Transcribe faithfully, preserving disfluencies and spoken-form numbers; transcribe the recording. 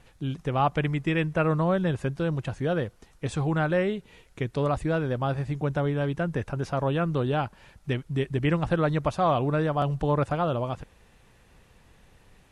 te va a permitir entrar o no en el centro de muchas ciudades. Eso es una ley que todas las ciudades de más de cincuenta mil habitantes están desarrollando ya. De, de, debieron hacerlo el año pasado, algunas ya van un poco rezagadas, lo van a hacer.